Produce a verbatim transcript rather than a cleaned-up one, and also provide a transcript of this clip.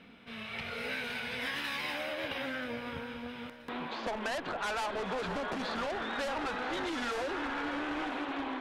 cent mètres, à l'arbre gauche, bon plus long, ferme, fini long.